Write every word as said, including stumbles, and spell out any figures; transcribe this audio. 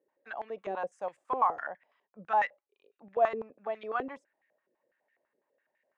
can only get us so far. But when when you understand